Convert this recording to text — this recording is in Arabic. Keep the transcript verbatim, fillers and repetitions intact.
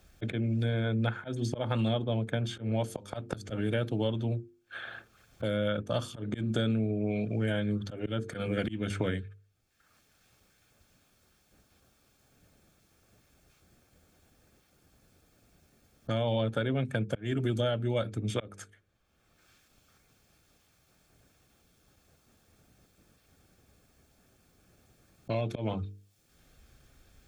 لكن النحاس بصراحة النهارده ما كانش موفّق حتى في تغييراته برضه، آآ اتأخّر جدًا و ويعني وتغييرات كانت غريبة شوية. آه، هو تقريبًا كان تغيير بيضيّع بيه وقت مش أكتر. آه طبعًا.